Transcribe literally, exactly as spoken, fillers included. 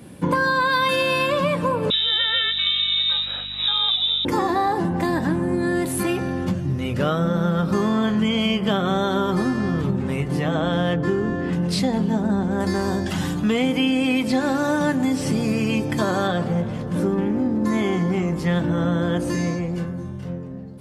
निगाहों निगाहों में जादू चलाना मेरी जान सीखा है तुमने जहाँ से।